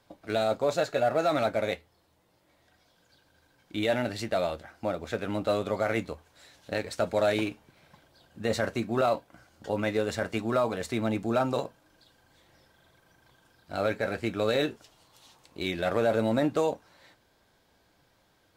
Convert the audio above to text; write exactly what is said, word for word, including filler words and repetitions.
La cosa es que la rueda me la cargué y ahora necesitaba otra. Bueno, pues he desmontado otro carrito eh, que está por ahí desarticulado o medio desarticulado, que le estoy manipulando a ver qué reciclo de él. Y las ruedas de momento